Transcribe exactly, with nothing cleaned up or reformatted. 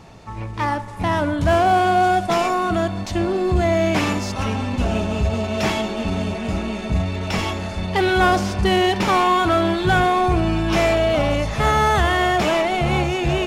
I found love on a two-way street and lost it on a lonely